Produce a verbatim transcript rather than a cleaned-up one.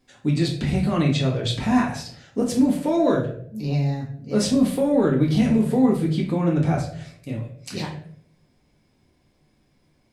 We just pick on each other's past. Let's move forward. Yeah, yeah. Let's move forward. We can't move forward if we keep going in the past. Anyway. Yeah.